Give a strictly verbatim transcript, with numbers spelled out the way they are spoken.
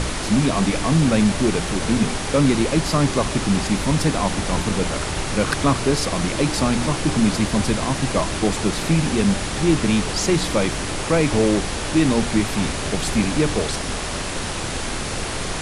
As nie aan die aanlyn kode voldoen nie, kan jy die Uitsaai Klagtekommissie van Suid-Afrika verwittig. Rig klagtes aan die Uitsaai Klagtekommissie van Suid-Afrika, posbus vier een twee drie ses vyf, Craig Hall twee nul twee vier, of stuur 'n e-pos